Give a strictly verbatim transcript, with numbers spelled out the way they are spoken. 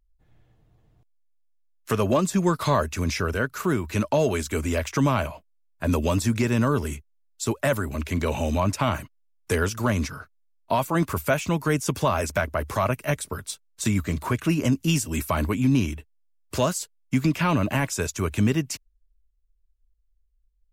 For the ones who work hard to ensure their crew can always go the extra mile, and the ones who get in early so everyone can go home on time, there's Grainger, offering professional-grade supplies backed by product experts so you can quickly and easily find what you need. Plus, you can count on access to a committed team